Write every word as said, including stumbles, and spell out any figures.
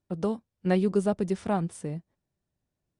До, на юго-западе Франции.